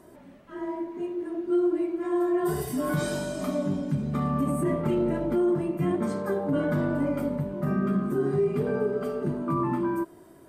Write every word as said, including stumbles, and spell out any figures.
I think I'm going out of my head. Yes, I think I'm going out of my head for you.